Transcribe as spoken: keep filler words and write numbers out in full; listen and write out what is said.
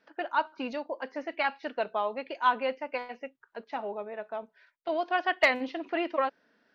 तो फिर आप चीजों को अच्छे से कैप्चर कर पाओगे कि आगे अच्छा कैसे अच्छा होगा मेरा काम। तो वो थोड़ा सा टेंशन फ्री थोड़ा